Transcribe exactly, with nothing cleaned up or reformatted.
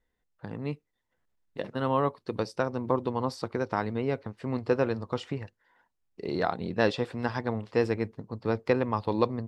فاهمني؟ يعني انا مره كنت بستخدم برضو منصه كده تعليميه، كان في منتدى للنقاش فيها. يعني ده شايف انها حاجه ممتازه جدا. كنت بتكلم مع طلاب من